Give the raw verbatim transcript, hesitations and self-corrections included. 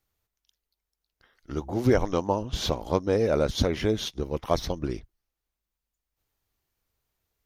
Le Gouvernement s'en remet à la sagesse de votre assemblée.